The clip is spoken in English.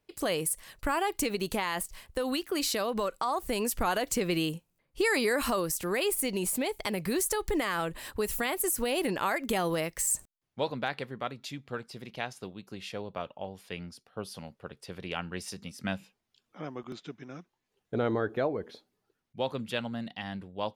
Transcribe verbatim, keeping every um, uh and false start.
Place, Productivity Cast, the weekly show about all things productivity. Here are your hosts, Ray Sidney Smith and Augusto Pinaud, with Francis Wade and Art Gelwicks. Welcome back, everybody, to Productivity Cast, the weekly show about all things personal productivity. I'm Ray Sidney Smith. And I'm Augusto Pinaud. And I'm Art Gelwicks. Welcome, gentlemen, and welcome